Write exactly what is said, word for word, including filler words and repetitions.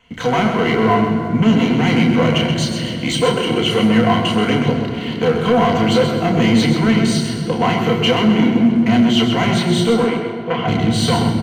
collaborator on many writing projects. He spoke to us from near Oxford, England. They're co-authors of Amazing Grace, The Life of John Newton and the Surprising Story Behind His Song.